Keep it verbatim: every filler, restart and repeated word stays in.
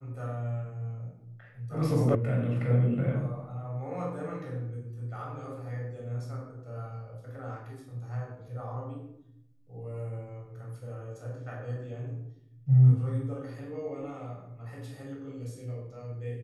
انت انت لسه صغير يعني الكلام اللي اه انا ماما دايما كانت بتدعمني قوي في الحاجات دي. يعني مثلا كنت فاكر انا عكيت في امتحان قبل كده عربي، وكان في ساعتها في اعدادي يعني. كنت مم. المفروض اجيب درجه حلوه وانا ما لحقتش احل كل الاسئله وبتاع، اتضايقت.